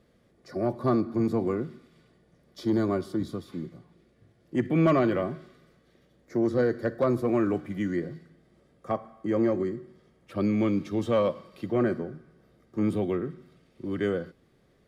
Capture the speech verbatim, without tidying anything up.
정확한 분석을 진행할 수 있었습니다. 이뿐만 아니라 조사의 객관성을 높이기 위해 각 영역의 전문 조사 기관에도 분석을 의뢰해